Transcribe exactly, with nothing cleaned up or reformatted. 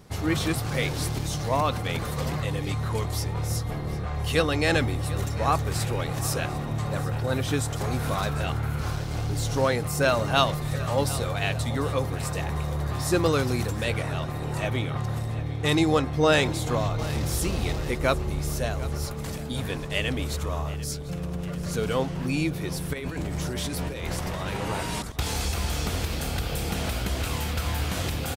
Nutritious paste the Strogg make from enemy corpses. Killing enemies will drop a Stroyan Cell that replenishes twenty-five health. The Stroyan Cell health can also add to your overstack, similarly to Mega Health in Heavy Armor. Anyone playing Strogg can see and pick up these cells, even enemy Stroggs. So don't leave his favorite nutritious paste lying around.